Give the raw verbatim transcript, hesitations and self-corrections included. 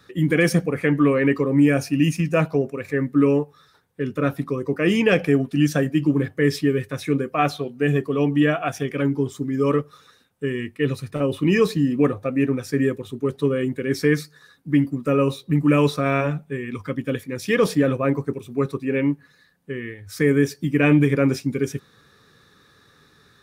intereses, por ejemplo, en economías ilícitas, como por ejemplo el tráfico de cocaína, que utiliza Haití como una especie de estación de paso desde Colombia hacia el gran consumidor eh, que es los Estados Unidos, y bueno, también una serie, por supuesto, de intereses vinculados, vinculados a eh, los capitales financieros y a los bancos que, por supuesto, tienen eh, sedes y grandes, grandes intereses.